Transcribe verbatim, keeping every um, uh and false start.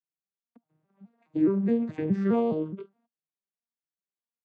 You've been controlled.